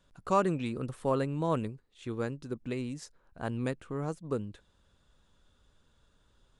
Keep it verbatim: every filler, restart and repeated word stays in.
Accordingly, on the following morning, she went to the place and met her husband.